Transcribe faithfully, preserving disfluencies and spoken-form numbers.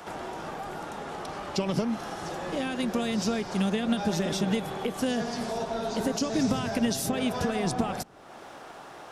Jonathan? Yeah, I think Brian's right. You know, they haven't had possession. They've, if, they're, if they're dropping back and there's five players back,